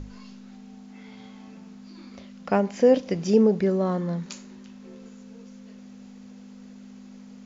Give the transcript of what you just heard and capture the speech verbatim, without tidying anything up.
концерт димы билана